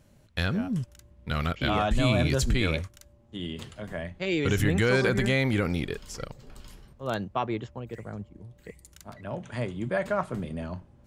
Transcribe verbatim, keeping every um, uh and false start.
M? Yeah. No, not P. M. Uh, P. No, M it's P. It. P. Okay. Hey, but if you're good at the game, you don't need it. So. Hold on, Bobby. I just want to get around you. Okay. Uh, nope. Hey, you back off of me now.